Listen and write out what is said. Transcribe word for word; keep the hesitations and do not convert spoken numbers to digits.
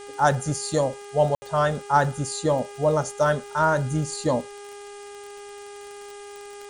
Addition. One more time. Addition. One last time. Addition.